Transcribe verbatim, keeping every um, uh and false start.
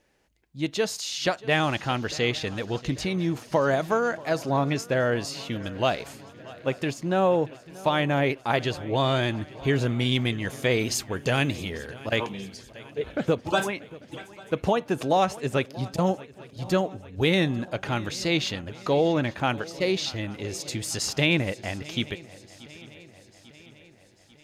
You just shut down a conversation that will continue forever as long as there is human life. Like, there's no finite, I just won, here's a meme in your face, we're done here. Like, the point the point that's lost is, like, you don't you don't win a conversation. The goal in a conversation is to sustain it and keep it